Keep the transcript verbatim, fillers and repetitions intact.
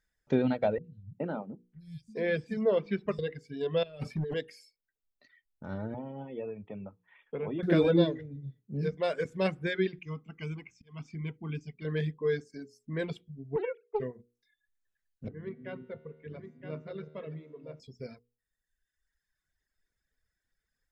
de una cadena, ¿o no? Eh, sí, no, sí es parte de la que se llama Cinemex. Ah, ya te entiendo. Pero Oye, esta cadena igual... es, más, es más débil que otra cadena que se llama Cinépolis aquí en México, es, es menos buena, pero a mí me encanta porque la, la sala es para mí, no más, o sea...